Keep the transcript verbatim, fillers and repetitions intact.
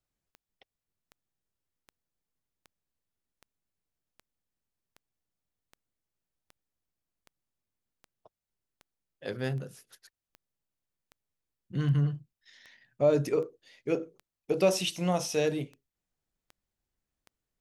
É verdade. Uhum. Olha, eu, eu, eu tô assistindo uma série.